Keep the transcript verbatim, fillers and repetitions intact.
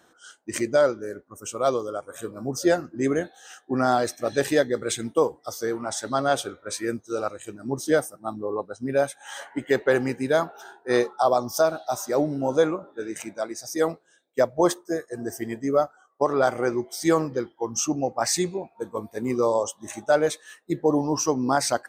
digital del profesorado de la región de Murcia, libre, una estrategia que presentó hace unas semanas el presidente de la región de Murcia, Fernando López Miras, y que permitirá eh, avanzar hacia un modelo de digitalización que apueste, en definitiva, por la reducción del consumo pasivo de contenidos digitales y por un uso más activo